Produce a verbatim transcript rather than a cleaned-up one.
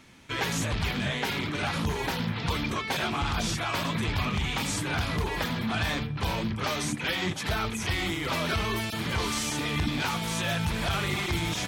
Přetěnej prachu, buď to teda máš kalhoty plný strachu, a nebo prostrejčka příhodou, jdu si napřed a líš